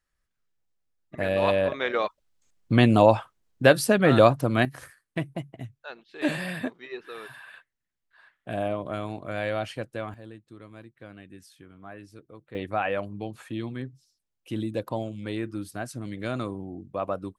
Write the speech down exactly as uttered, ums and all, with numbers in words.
Menor ou É melhor? menor. Deve ser Ah, melhor também. ah, não sei. Não vi essa outra. É, um- é um- é, eu acho que até uma releitura americana aí desse filme, mas ok, vai, é um bom filme que lida com medos, né? Se eu não me engano, o Babadook